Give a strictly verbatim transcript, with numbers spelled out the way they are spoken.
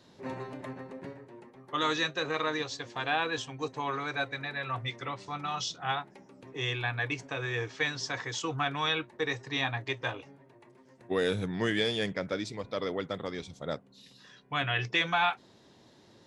Hola oyentes de Radio Sefarad, es un gusto volver a tener en los micrófonos a el analista de defensa Jesús Manuel Pérez Triana. ¿Qué tal? Pues muy bien y encantadísimo estar de vuelta en Radio Sefarad. Bueno, el tema